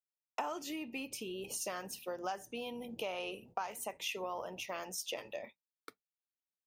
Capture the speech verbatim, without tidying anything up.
L G B T stands for lesbian, gay, bisexual and transgender.